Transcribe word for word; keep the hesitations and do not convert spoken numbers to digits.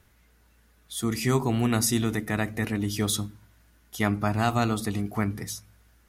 Surgió como un asilo de carácter religioso, que amparaba a los delincuentes.